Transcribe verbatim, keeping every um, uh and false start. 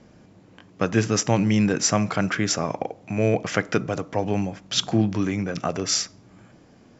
But this does not mean that some countries are more affected by the problem of school bullying than others.